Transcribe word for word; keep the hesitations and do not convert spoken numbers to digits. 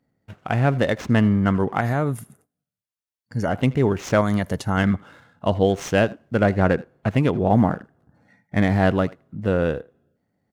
I have the X-Men number. I have, because I think they were selling at the time a whole set that I got at, I think at Walmart. And it had like the